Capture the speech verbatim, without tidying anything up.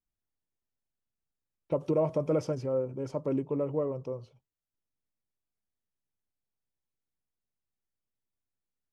Captura bastante la esencia de, de esa película del juego, entonces.